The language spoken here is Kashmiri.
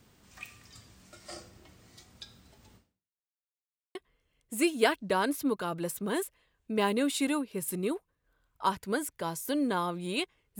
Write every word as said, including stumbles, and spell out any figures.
زِ یتھ ڈانس مقابلس منٛز میٲنیو شُرٮ۪و حصہٕ نیُو، اتھ منٛز کس سُنٛد ناو ییہِ